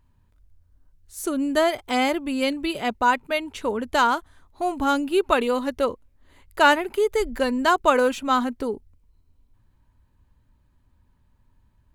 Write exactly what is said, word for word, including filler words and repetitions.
સુંદર Airbnb apartment છોડતા હું ભાંગી પડ્યો હતો કારણ કે તે ગંદા પડોશમાં હતું.